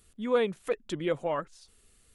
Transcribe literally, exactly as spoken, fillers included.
You ain't fit to be a horse.